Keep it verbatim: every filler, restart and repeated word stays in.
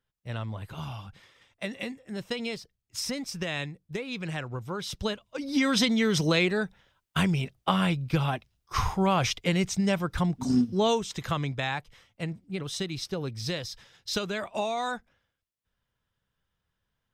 And I'm like, oh. And, and, and the thing is, since then, they even had a reverse split years and years later. I mean, I got crushed, and it's never come close to coming back. And, you know, City still exists. So there are